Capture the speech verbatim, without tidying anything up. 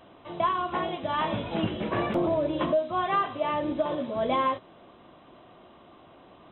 Damalgaci, cori begora bianzol molea.